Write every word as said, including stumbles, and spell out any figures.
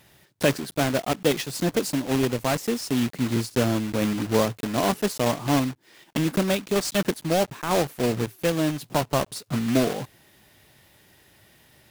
TextExpander updates your snippets on all your devices, so you can use them when you work in the office or at home, and you can make your snippets more powerful with fill-ins, pop-ups, and more.